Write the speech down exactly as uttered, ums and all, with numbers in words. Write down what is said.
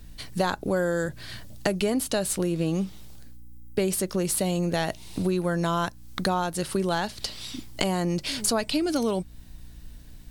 that were against us leaving, basically saying that we were not God's if we left. And so I came with a little